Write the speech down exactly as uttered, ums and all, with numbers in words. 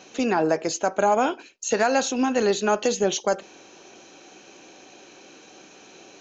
final d'aquesta prova serà la suma de les notes dels quatre